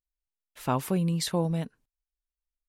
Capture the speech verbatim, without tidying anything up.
Fagforeningsformand.